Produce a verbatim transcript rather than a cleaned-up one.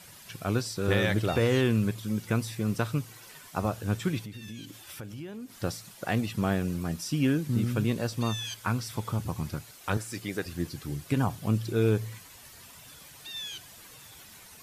Schon alles äh, ja, ja, mit klar. Bällen, mit, mit ganz vielen Sachen. Aber natürlich, die, die verlieren, das ist eigentlich mein, mein Ziel, die mhm. verlieren erstmal Angst vor Körperkontakt. Angst, sich gegenseitig weh zu tun. Genau. Und äh,